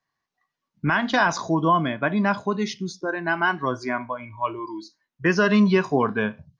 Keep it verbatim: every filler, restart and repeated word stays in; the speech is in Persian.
من که از خدامه، ولی نه خودش دوست داره نه من راضیم با این حال و روز. بذارین یه خورده